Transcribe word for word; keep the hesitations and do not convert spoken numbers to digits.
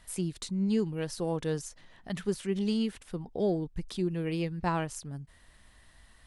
received numerous orders, and was relieved from all pecuniary embarrassment.